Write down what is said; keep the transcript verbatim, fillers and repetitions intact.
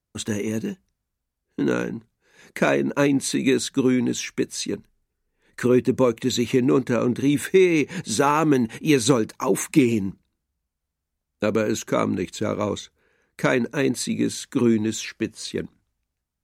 Aus der Erde? Nein, kein einziges grünes Spitzchen. Kröte beugte sich hinunter und rief: »He, Samen, ihr sollt aufgehen!« Aber es kam nichts heraus, kein einziges grünes Spitzchen.